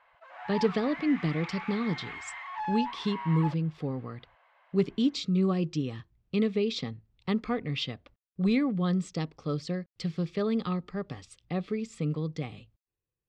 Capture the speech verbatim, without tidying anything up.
By developing better technologies, we keep moving forward. With each new idea, innovation, and partnership, we're one step closer to fulfilling our purpose every single day.